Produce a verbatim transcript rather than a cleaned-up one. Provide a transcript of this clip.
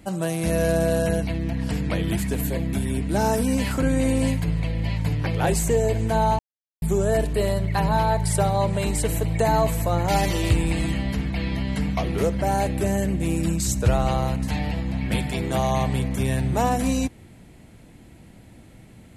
aan my Heer, my liefde vir U bly groei. Ek luister na woord en ek sal mense vertel van U. Al loop ek in die straat met die naam teen my